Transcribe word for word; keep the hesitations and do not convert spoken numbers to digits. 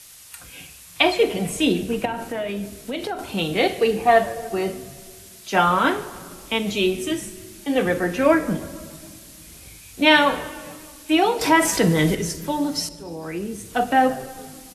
As you can see, we got the window painted. We have with John and Jesus in the River Jordan. Now, the Old Testament is full of stories about